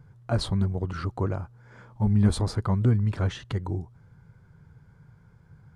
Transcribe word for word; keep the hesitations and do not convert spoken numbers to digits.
à son amour du chocolat. En mille neuf cent cinquante-deux, elle migre à Chicago.